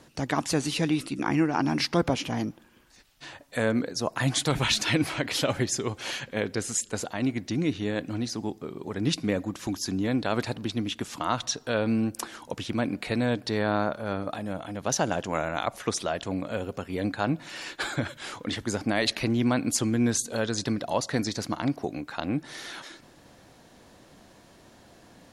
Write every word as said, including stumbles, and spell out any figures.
Da gab es ja sicherlich den einen oder anderen Stolperstein. Ähm, so ein Stolperstein war, glaube ich, so, äh, dass, es, dass einige Dinge hier noch nicht so oder nicht mehr gut funktionieren. David hatte mich nämlich gefragt, ähm, ob ich jemanden kenne, der äh, eine, eine Wasserleitung oder eine Abflussleitung äh, reparieren kann. Und ich habe gesagt, naja, ich kenne jemanden zumindest, äh, der sich damit auskennt, sich das mal angucken kann.